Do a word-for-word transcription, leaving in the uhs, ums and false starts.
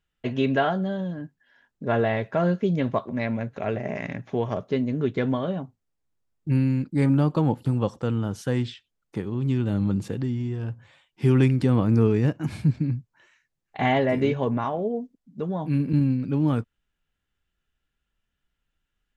Game đó nó gọi là có cái nhân vật nào mà gọi là phù hợp cho những người chơi mới không? Ừm, game đó có một nhân vật tên là Sage, kiểu như là mình sẽ đi ờ, healing cho mọi người á. À, là đi Kiểu hồi máu đúng không? ừm, ừm, đúng rồi.